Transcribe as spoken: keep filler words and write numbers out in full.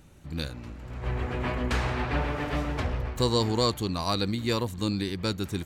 لبنان. تظاهرات عالمية رفضا لإبادة